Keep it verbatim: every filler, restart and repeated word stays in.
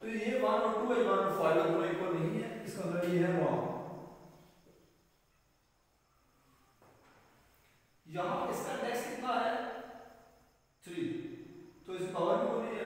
तो ये वन और टू है, वन और फाइव दोनों इक्वल नहीं है, इसका मतलब ये है रॉन्ग। यहां इसका इंडेक्स कितना है थ्री, तो इस पावर में होनी है